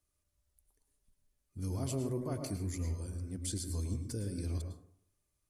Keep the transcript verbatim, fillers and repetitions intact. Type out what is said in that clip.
Wyłażą robaki różowe, nieprzyzwoite i ro